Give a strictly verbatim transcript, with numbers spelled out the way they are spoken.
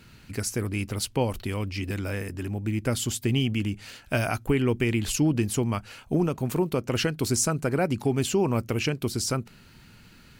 Dicastero dei trasporti, oggi delle, delle mobilità sostenibili, eh, a quello per il sud, insomma un confronto a trecentosessanta gradi, come sono a trecentosessanta